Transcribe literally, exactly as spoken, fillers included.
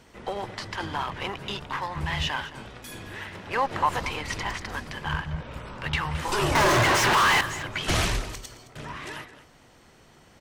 ought to love in equal measure. Your poverty is testament to that, but your voice inspires the people.